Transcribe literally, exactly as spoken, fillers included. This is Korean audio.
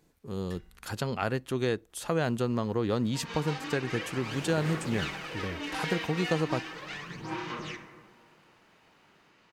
어, 가장 아래쪽에 사회안전망으로 연 이십 퍼센트짜리 대출을 무제한 해주면 네. 다들 거기 가서 받